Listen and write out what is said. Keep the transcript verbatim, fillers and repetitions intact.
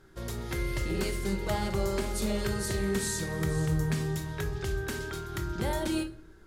If the Bible tells you so.